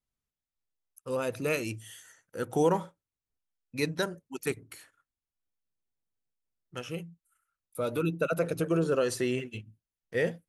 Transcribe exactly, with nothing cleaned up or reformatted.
وهتلاقي كورة جدا وتك. ماشي. فدول الثلاثة كاتيجوريز الرئيسيين. ايه؟